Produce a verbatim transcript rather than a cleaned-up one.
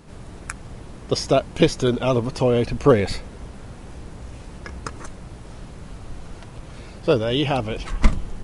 the step piston out of a Toyota Prius. So there you have it.